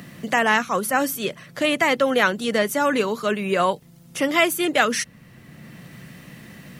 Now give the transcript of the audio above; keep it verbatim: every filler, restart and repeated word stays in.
带来好消息，可以带动两地的交流和旅游。陈开心表示，